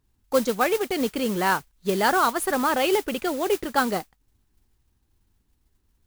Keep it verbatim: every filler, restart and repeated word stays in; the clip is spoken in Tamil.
கொஞ்சம் வழி விட்டு நிக்கிறீங்களா? எல்லாரும் அவசரமா ரயில பிடிக்க ஓடிட்டு இருக்காங்க.